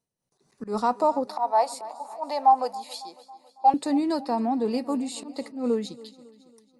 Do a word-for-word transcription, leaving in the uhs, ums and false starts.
Le rapport au travail s'est profondément modifié, compte tenu notamment de l'évolution technologique.